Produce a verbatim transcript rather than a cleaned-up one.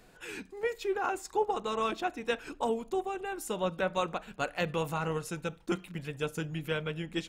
Mit csinálsz, Commodore? Hát itt autóval nem szabad bevarni. Bár ebbe a városra szerintem tök mindegy az, hogy mivel megyünk, és